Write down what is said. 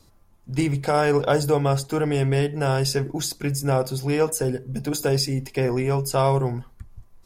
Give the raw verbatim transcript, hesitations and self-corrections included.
Divi kaili aizdomās turamie mēģināja sevi uzspridzināt uz lielceļa, bet uztaisīja tikai lielu caurumu.